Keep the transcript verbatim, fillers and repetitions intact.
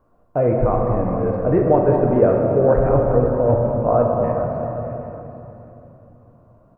a top ten list. I didn't want this to be a four hour long podcast.